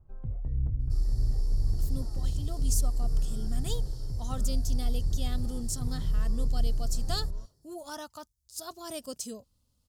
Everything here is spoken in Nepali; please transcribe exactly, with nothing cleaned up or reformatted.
आफ्नो पहिलो विश्वकप खेलमा नै अर्जेन्टिनाले क्यामरुनसँग हार्नु परेपछि त ऊ अरकच्च परेको थियो।